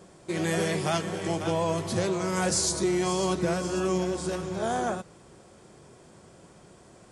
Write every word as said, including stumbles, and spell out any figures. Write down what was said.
این حق و باطل هستی و در روز